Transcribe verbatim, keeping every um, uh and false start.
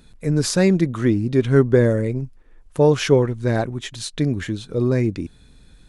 In the same degree did her bearing fall short of that which distinguishes a lady.